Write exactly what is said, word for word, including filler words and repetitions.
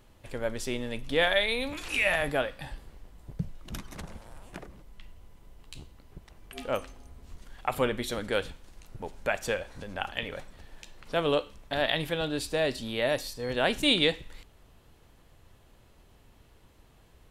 I've ever seen in a game. Yeah, got it. Oh, I thought it'd be something good. Well, better than that. Anyway, let's have a look. Uh, anything under the stairs? Yes, there is. I see you.